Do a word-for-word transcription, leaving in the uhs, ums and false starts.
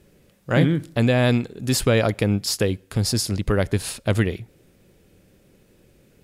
right? Mm-hmm. And then this way I can stay consistently productive every day.